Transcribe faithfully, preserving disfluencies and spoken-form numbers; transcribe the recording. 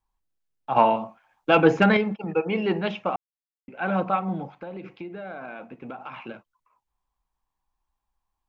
آه. لأ بس أنا يمكن باميل للناشفة أ بيبقى لها طعم مختلف كده بتبقى أحلى.